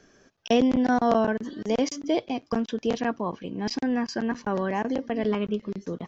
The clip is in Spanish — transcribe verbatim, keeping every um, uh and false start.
El nordeste, con su tierra pobre, no es una zona favorable para la agricultura.